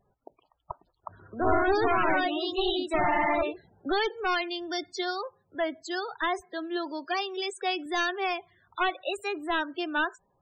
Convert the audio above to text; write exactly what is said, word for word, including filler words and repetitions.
Good morning teacher. Good morning बच्चों। बच्चों आज तुम लोगों का इंग्लिश का एग्जाम है और इस एग्जाम के मार्क्स